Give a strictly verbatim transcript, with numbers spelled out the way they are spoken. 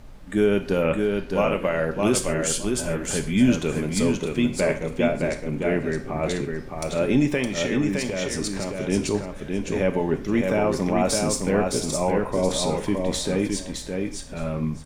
good, uh, good. A lot of our listeners, listeners have used them, and so the feedback I've gotten has been very, very positive. Very positive. Uh, anything to share with these guys is confidential. They have over three thousand licensed therapists all across fifty states.